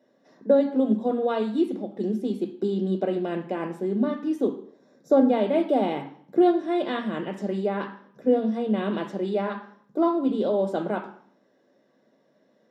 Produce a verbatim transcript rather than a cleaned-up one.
โดยกลุ่มคนวัย ยี่สิบหกถึงสี่สิบ ปีมีปริมาณการซื้อมากที่สุดส่วนใหญ่ได้แก่เครื่องให้อาหารอัจฉริยะเครื่องให้น้ำอัจฉริยะกล้องวิดีโอสำหรับ